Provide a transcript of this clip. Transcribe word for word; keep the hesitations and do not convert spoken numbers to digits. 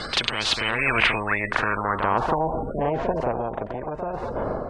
to prosperity, which will lead for more docile nations that won't compete with us.